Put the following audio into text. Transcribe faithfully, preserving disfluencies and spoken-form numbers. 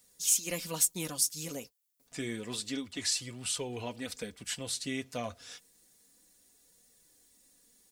sýrech vlastní rozdíly? Ty rozdíly u těch sýrů jsou hlavně v té tučnosti. Ta